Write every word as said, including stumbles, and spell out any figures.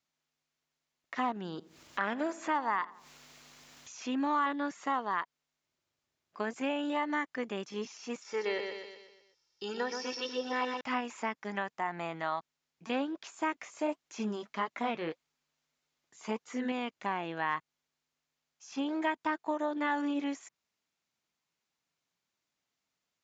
上あの沢、下あの沢、御前山区で実施するイノシシ被害対策のための電気柵設置にかかる説明会は、新型コロナウイルス